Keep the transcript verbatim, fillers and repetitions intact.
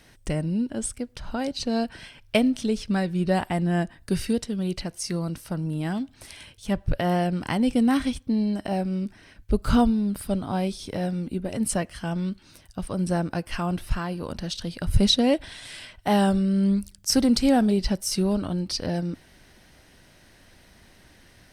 Denn es gibt heute endlich mal wieder eine geführte Meditation von mir. Ich habe ähm, einige Nachrichten ähm, bekommen von euch ähm, über Instagram auf unserem Account fayo-official ähm, zu dem Thema Meditation und ähm,